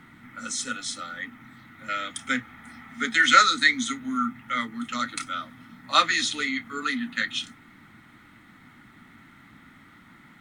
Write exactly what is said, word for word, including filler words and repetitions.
uh, set aside. Uh, but but there's other things that we're uh, we're talking about. Obviously, early detection.